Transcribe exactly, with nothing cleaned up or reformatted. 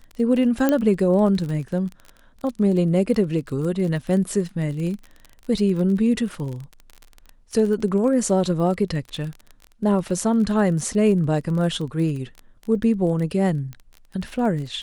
they would infallibly go on to make them not merely negatively good, inoffensive merely, but even beautiful. So that the glorious art of architecture, now for some time slain by commercial greed, would be born again, and flourish.